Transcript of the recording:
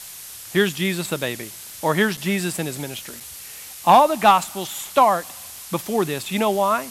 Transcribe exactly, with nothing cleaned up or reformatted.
Here's Jesus a baby, or here's Jesus in his ministry. All the Gospels start before this. You know why?